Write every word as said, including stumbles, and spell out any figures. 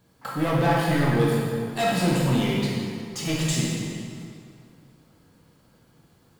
We are back here with episode twenty-eight, take two.